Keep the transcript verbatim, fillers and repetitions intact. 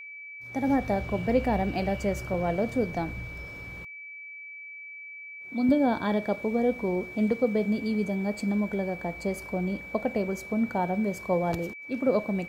తర్వాత కొబ్బరి కారం ఎలా చేసుకోవాలో చూద్దాం. ముందుగా అర కప్పు వరకు ఎండు కొబ్బరిని ఈ విధంగా చిన్న ముక్కలుగా కట్ చేసుకొని ఒక టేబుల్ స్పూన్ కారం వేసుకోవాలి. ఇప్పుడు ఒక